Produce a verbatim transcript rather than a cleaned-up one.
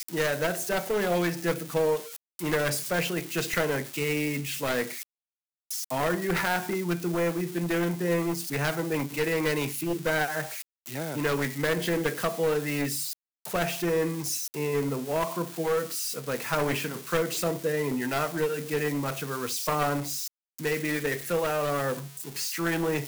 Yeah, that's definitely always difficult, you know, especially just trying to gauge, like, are you happy with the way we've been doing things? We haven't been getting any feedback. Yeah. You know, we've mentioned a couple of these questions in the walk reports of, like, how we should approach something, and you're not really getting much of a response. Maybe they fill out our extremely